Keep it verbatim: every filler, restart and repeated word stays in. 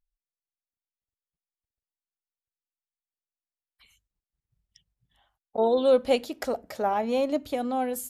Olur. Peki kla- klavye ile piyano arası